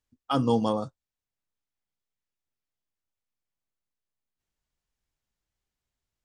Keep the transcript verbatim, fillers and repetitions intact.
anômala.